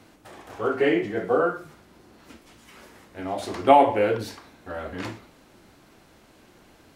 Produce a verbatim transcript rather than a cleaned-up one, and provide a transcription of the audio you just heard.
bird cage, you got a bird. And also the dog beds are out here.